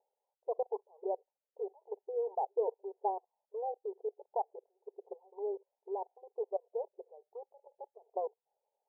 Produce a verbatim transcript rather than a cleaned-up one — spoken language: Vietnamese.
Trong các cuộc thảo luận, thử thách mục tiêu mà Ấn Độ đưa ra ngay từ khi kết quả của chính trị G hai mươi là tăng cường đoàn kết để giải quyết các thách thức toàn cầu.